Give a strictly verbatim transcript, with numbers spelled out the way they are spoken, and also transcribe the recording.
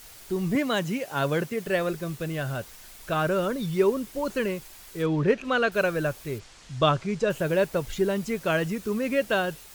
तुम्ही माझी आवडती ट्रॅव्हल कंपनी आहात, कारण येऊन पोचणे एवढेच मला करावे लागते. बाकीच्या सगळ्या तपशिलांची काळजी तुम्ही घेताच.